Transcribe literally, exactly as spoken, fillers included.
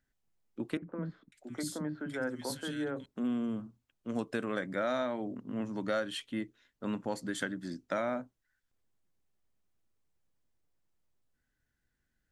O que que tu me, o que que tu me sugere? Qual seria um, um roteiro legal, uns lugares que eu não posso deixar de visitar?